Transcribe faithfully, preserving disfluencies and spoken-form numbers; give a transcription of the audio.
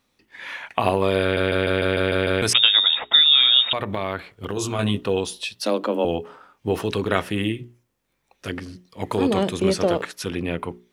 Ale v farbách, rozmanitosť celkovo vo fotografii, tak okolo ano, tohto sme sa to... tak chceli nejako